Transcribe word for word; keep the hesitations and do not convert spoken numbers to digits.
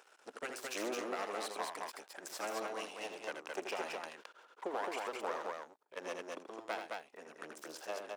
The prince drew them out of his pocket and silently handed them to the giant, who watched them well, and then put them back in the prince's head.